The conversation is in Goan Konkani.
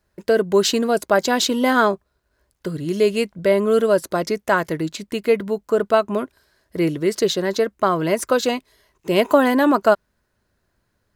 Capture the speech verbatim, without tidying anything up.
तर बशीन वचपाचें आशिल्लें हांव, तरी लेगीत बेंगळूर वचपाची तांतडीची तिकेट बूक करपाक म्हूण रेल्वे स्टेशनाचेर पावलेंच कशें तें कळेंना म्हाका.